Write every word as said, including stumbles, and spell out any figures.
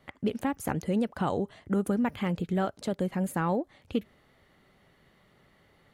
biện pháp giảm thuế nhập khẩu đối với mặt hàng thịt lợn cho tới tháng sáu. Thịt